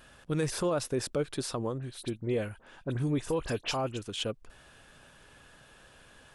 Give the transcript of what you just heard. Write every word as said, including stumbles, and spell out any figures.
When they saw us, they spoke to someone who stood near, and whom we thought had charge of the ship.